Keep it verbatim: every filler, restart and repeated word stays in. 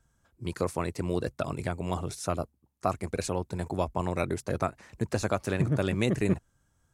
mikrofonit ja muut, että on ikään kuin mahdollista saada tarkempi resoluuttinen kuva panorädystä, jota nyt tässä katselen niin kuin tälleen metrin